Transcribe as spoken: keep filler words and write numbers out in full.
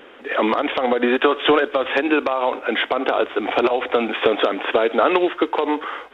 Am Anfang war die Situation etwas händelbarer und entspannter als im Verlauf. Dann ist dann zu einem zweiten Anruf gekommen,